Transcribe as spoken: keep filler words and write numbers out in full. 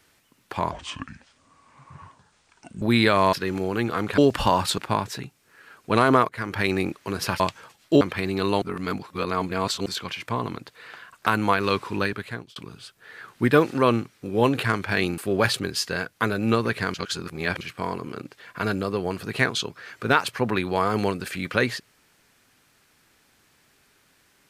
party. We are Saturday morning. I'm all part of the party. When I'm out campaigning on a Saturday, or campaigning along the Remember who allow me to the Scottish Parliament and my local Labour councillors. We don't run one campaign for Westminster and another campaign for the Scottish Parliament and another one for the council. But that's probably why I'm one of the few places